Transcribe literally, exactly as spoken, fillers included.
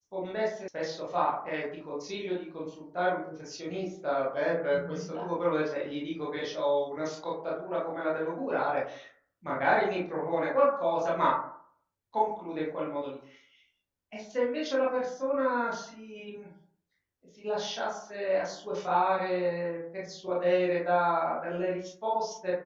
scommesse spesso fa, e ti consiglio di consultare un professionista per, per questo tuo problema. Se gli dico che ho una scottatura, come la devo curare, magari mi propone qualcosa, ma conclude in quel modo lì. E se invece la persona si, si lasciasse assuefare, persuadere da, dalle risposte